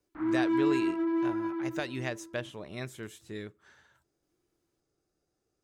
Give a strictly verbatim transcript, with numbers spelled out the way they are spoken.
that really uh, I thought you had special answers to.